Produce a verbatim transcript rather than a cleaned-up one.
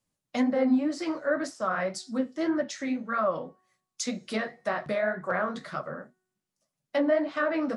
and then using herbicides within the tree row to get that bare ground cover, and then having the